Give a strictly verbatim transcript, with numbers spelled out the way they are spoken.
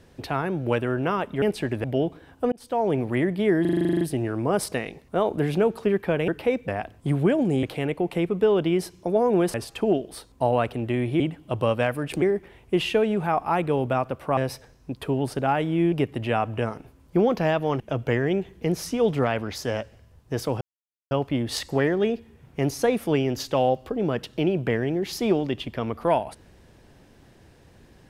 time whether or not your answer to the goal of installing rear gears in your Mustang. Well, there's no clear-cut answer to that. You will need mechanical capabilities along with as tools. All I can do here, above average here, is show you how I go about the process and tools that I use to get the job done. You want to have on a bearing and seal driver set. This will help you squarely and safely install pretty much any bearing or seal that you come across.